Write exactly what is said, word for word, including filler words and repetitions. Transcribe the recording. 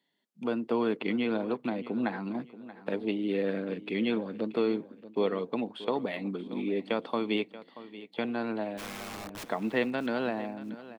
Bên tôi là, kiểu như là, lúc này cũng nặng á, tại vì, ờ, kiểu như là, bên tôi vừa rồi có một số bạn bị, ờ, cho thôi việc, cho nên là cộng thêm đó nữa là